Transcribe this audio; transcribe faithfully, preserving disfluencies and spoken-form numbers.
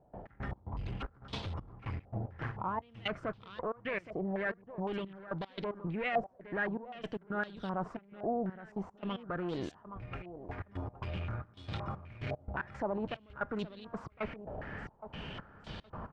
I'm executing orders in hayag hulong Biden U S la U S tunay karasan ug sistemang baril. At sa balita mga Pilipinas,